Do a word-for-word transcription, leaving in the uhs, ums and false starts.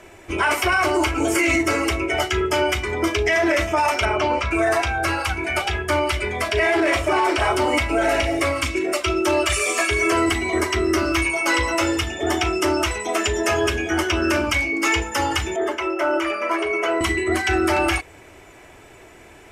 Asa kukuzidu, ele fala mukwe, ele fala mukwe.